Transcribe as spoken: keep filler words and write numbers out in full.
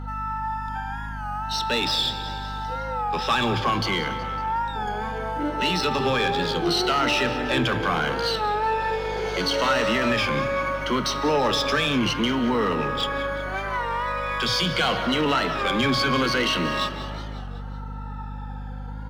Space, the final frontier. These are the voyages of the Starship Enterprise. Its five-year mission to explore strange new worlds, to seek out new life and new civilizations,